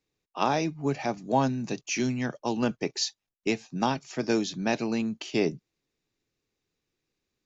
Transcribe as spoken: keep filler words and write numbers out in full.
I would have won the Junior Olympics if not for those meddling kid.